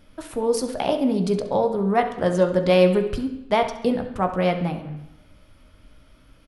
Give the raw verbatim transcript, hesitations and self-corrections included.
The Force of Agony did all the Rattlers of the day repeat that inappropriate name.